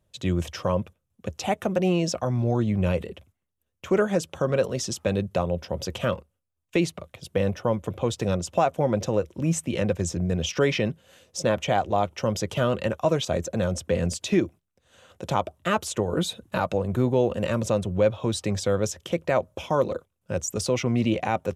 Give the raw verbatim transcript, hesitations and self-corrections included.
to do with Trump, but tech companies are more united. Twitter has permanently suspended Donald Trump's account. Facebook has banned Trump from posting on its platform until at least the end of his administration. Snapchat locked Trump's account, and other sites announced bans too. The top app stores, Apple and Google, and Amazon's web hosting service kicked out Parler. That's the social media app that